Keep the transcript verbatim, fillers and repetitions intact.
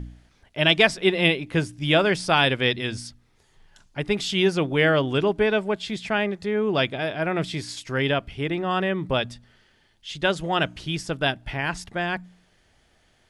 And I guess because the other side of it is, I think she is aware a little bit of what she's trying to do. Like, I, I don't know if she's straight up hitting on him, but she does want a piece of that past back.